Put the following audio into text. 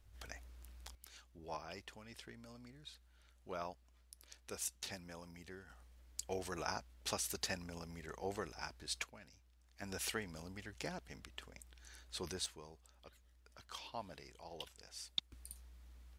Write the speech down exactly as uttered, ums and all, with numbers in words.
Why twenty-three millimeters? Well, the ten millimeter overlap plus the ten millimeter overlap is twenty, and the three millimeter gap in between. So this will ac- accommodate all of this.